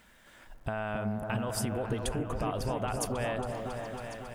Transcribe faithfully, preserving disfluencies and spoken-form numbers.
Um, and obviously what they talk about as well, that's where